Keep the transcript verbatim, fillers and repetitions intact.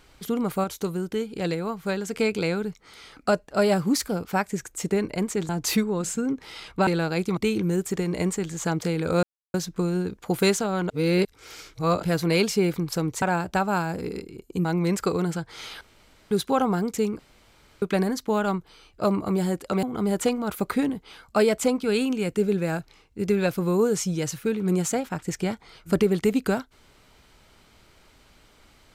beslutte mig for at stå ved det, jeg laver, for ellers så kan jeg ikke lave det. Og, og jeg husker faktisk til den ansættelse, der er tyve år siden, var jeg rigtig meget del med til den ansættelsessamtale, og også både professoren og personalchefen, som der, der var en mange mennesker under sig. Jeg blev spurgt om mange ting. Jeg blev blandt andet spurgt om, om, om, jeg havde, om, jeg, om jeg havde tænkt mig at forkynde, og jeg tænkte jo egentlig, at det ville være, det ville være for våget at sige ja selvfølgelig, men jeg sagde faktisk ja, for det er vel det, vi gør.